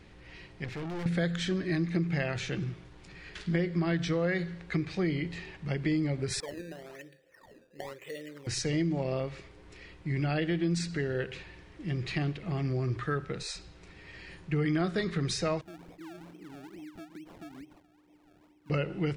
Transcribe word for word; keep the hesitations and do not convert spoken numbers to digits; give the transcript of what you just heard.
If any affection and compassion, make my joy complete by being of the same mind, maintaining the same love, united in spirit, intent on one purpose, doing nothing from self, but with